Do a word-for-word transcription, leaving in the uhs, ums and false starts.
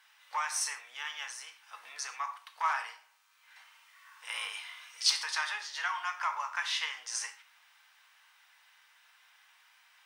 kwase munyanyazi agumize makutware eh chito chacho kigira unakabwa kashengize